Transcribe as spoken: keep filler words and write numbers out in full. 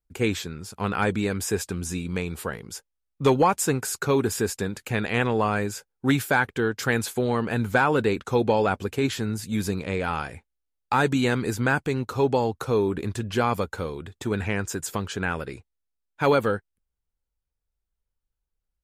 applications on I B M System Z mainframes. The watsonx Code Assistant can analyze, refactor, transform, and validate COBOL applications using A I. I B M is mapping COBOL code into Java code to enhance its functionality. However,